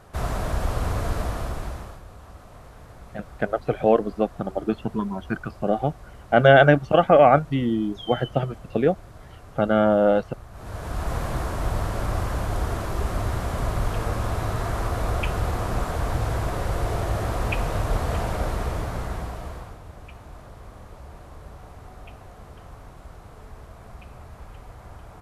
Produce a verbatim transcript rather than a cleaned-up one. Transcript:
كان كان نفس الحوار بالظبط، انا ما رضيتش اطلع مع شركه الصراحه. انا انا بصراحه عندي واحد صاحبي في ايطاليا، فانا